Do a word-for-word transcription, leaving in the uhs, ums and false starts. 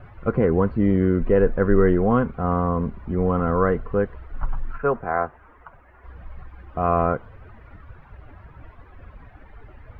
Okay, once you get it everywhere you want, um, you want to right click, fill path, uh,